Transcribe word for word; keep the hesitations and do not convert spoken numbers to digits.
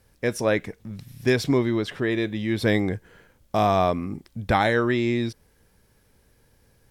It's like this movie was created using um, diaries.